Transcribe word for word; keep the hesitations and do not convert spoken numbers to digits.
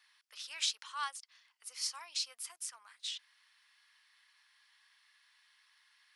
But here she paused, as if sorry she had said so much.